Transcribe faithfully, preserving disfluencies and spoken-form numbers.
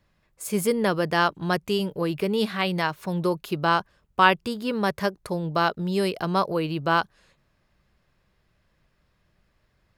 ꯁꯤꯖꯤꯟꯅꯕꯗ ꯃꯇꯦꯡ ꯑꯣꯏꯒꯅꯤ ꯍꯥꯏꯅ ꯐꯣꯡꯗꯣꯛꯈꯤꯕ ꯄꯥꯔꯇꯤꯒꯤ ꯃꯊꯛ ꯊꯣꯡꯕ ꯃꯤꯑꯣꯏ ꯑꯃ ꯑꯣꯏꯔꯤꯕ